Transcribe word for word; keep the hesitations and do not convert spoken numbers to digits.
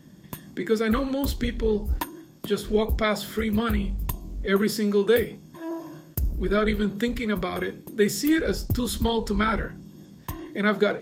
Because I know most people just walk past free money every single day without even thinking about it. They see it as too small to matter. And I've got